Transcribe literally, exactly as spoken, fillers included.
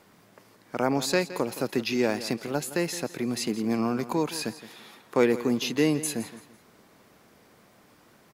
Ramo secco, la strategia è sempre la stessa, prima si eliminano le corse, poi le coincidenze,